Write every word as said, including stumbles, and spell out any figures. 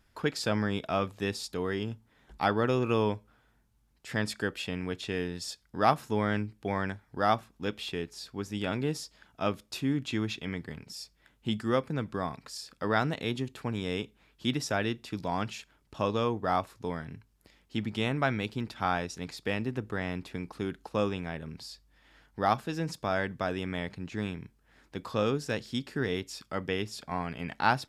quick summary of this story. I wrote a little transcription, which is Ralph Lauren, born Ralph Lipschitz, was the youngest of two Jewish immigrants. He grew up in the Bronx. Around the age of twenty-eight, he decided to launch Polo Ralph Lauren. He began by making ties and expanded the brand to include clothing items. Ralph is inspired by the American dream. The clothes that he creates are based on an aspirational